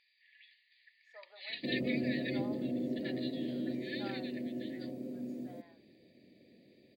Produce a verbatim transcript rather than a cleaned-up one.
So the wind is all